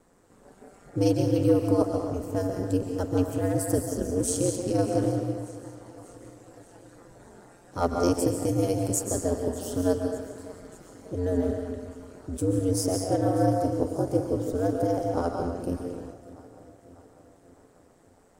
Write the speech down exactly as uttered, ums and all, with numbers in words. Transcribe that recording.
मेरी वीडियो को अपनी फैमिली अपनी फ्रेंड्स तक जरूर शेयर किया करें। आप देख सकते हैं किस कदर खूबसूरत इन्होंने ज्वेलरी सेट बना हुआ है, तो बहुत ही खूबसूरत है। आप इनकी